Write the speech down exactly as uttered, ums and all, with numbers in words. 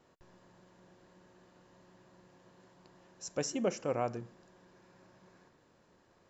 спасибо что рады